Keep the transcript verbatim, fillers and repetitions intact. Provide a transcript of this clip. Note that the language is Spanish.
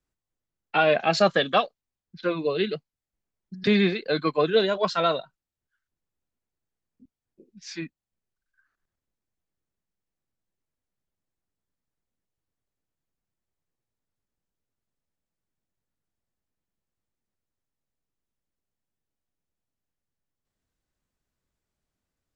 Ha- Has acertado. Es el cocodrilo. Sí, sí, sí, el cocodrilo de agua salada. Sí,